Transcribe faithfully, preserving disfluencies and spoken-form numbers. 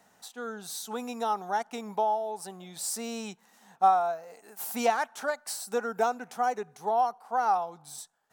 swinging on wrecking balls, and you see uh, theatrics that are done to try to draw crowds,